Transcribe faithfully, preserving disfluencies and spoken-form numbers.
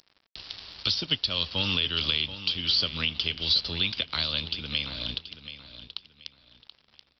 Pacific Telephone later laid two submarine cables to link the island to the mainland.